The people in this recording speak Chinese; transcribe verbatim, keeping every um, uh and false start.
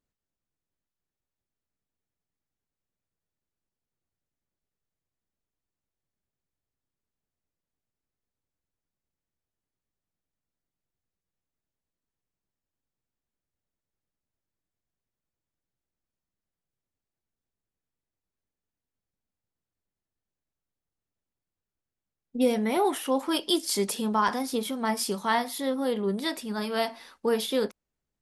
也没有说会一直听吧，但是也是蛮喜欢，是会轮着听的，因为我也是有。